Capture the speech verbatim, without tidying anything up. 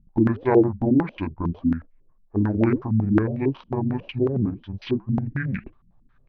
but it's out of doors, said Prince, and away from the endless, endless mornings and sickly heat.